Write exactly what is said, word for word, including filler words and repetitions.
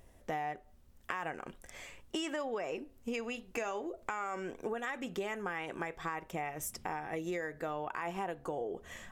that, I don't know. Either way, here we go. Um, when I began my, my podcast uh, a year ago, I had a goal.